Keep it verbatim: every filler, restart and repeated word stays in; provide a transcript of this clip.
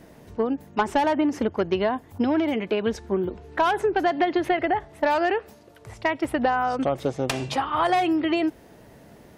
Spoon masala దినుసులు కొద్దిగా, నూనె రెండు టేబుల్ స్పూన్లు. కావాల్సిన పదార్థాలు చూసారు కదా శ్రావ్ గారు, స్టార్ట్ చేసేద్దాం. చాలా ఇంగ్రీడియంట్స్